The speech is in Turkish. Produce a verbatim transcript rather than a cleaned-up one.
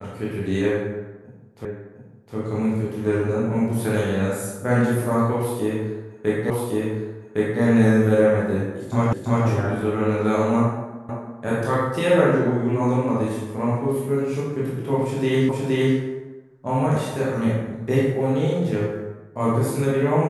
kötü diye takımın kötülerinden ama bu sene Yaz. Bence Frankowski Frankowski bekleneni veremedi. İlk maç, ilk maç çok güzel oynadı ama yani taktiğe bence uygun alınmadığı için Frankowski bence çok kötü bir topçu değil, topçu değil. Ama işte hani bek oynayınca arkasında biri olmayınca